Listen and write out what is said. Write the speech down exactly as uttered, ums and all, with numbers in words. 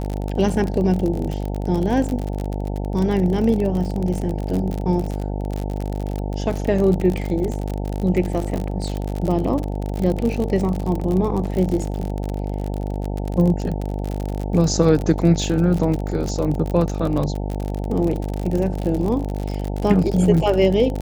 La symptomatologie. Dans l'asthme, on a une amélioration des symptômes entre chaque période de crise ou d'exacerbation. Bah là, il y a toujours des encombrements entre les disques. Ok. Là, ça a été continu, donc euh, ça ne peut pas être un asthme. Ah oui, exactement. Donc, il s'est avéré